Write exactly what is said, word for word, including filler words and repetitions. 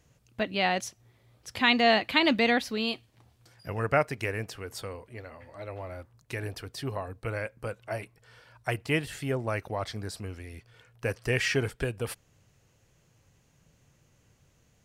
But yeah, it's it's kind of kind of bittersweet. And we're about to get into it, so you know I don't want to get into it too hard. But I, but I I did feel like watching this movie that this should have been the